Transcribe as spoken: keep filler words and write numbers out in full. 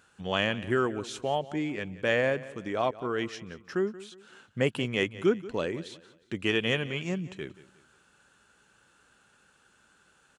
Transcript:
Land here was swampy and bad for the operation of troops, making a good place to get an enemy into.